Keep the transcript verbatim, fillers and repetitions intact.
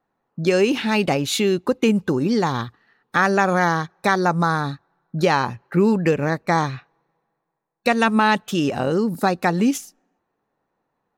với hai đại sư có tên tuổi là Alara Kalama và Rudraka. Kalama thì ở Vaikalis.